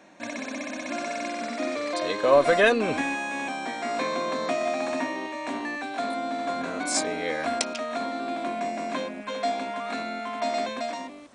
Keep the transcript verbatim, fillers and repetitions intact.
Take off again. Let's see here.